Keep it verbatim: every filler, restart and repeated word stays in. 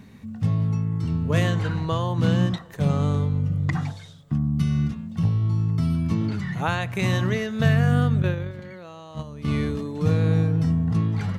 When the moment comes, I can remember